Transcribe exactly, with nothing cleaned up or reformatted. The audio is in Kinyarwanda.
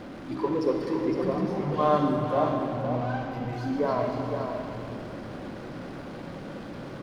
ikomeza gutegeka umwami imibiri yanyu